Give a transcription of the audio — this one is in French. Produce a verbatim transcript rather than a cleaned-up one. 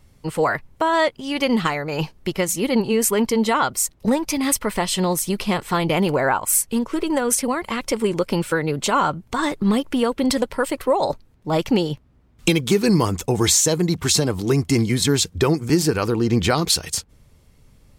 for. But you didn't hire me because you didn't use LinkedIn Jobs. LinkedIn has professionals you can't find anywhere else, including those who aren't actively looking for a new job, but might be open to the perfect role, like me. In a given month, over seventy percent of LinkedIn users don't visit other leading job sites.